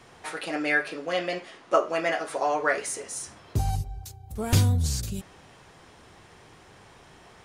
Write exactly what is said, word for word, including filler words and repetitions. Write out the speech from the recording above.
African American women, but women of all races. Brown skin.